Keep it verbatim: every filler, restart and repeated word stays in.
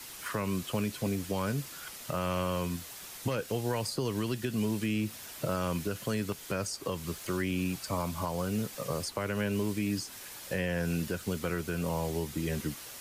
from twenty twenty-one. Um, but overall, still a really good movie. Um, definitely the best of the three Tom Holland uh, Spider-Man movies, and definitely better than all of the Andrew